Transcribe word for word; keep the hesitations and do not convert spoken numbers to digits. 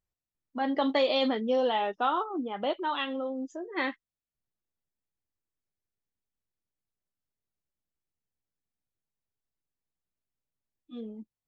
Bên công ty em hình như là có nhà bếp nấu ăn luôn sướng ha. Ừ.